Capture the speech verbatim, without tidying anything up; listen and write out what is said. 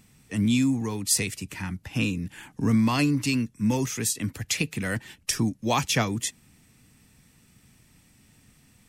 a new road safety campaign reminding motorists in particular to watch out